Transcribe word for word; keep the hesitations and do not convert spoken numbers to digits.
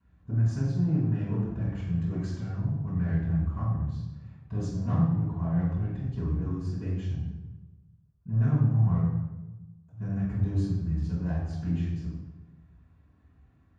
The necessity of naval protection to external or maritime commerce does not require particular elucidation, no more than the conduciveness of that species of